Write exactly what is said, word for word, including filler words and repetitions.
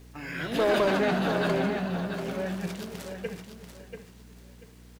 Mamanya.